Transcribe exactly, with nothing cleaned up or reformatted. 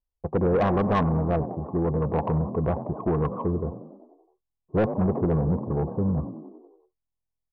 Att det är alla dammar och verktygslådor bakom mister Bertils hårdrocksskivor. Jag öppnade till och med mikrovågsugnen.